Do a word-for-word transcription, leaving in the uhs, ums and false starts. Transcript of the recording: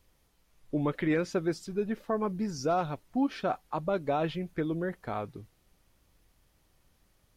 Uma criança vestida de forma bizarra puxa a bagagem pelo mercado.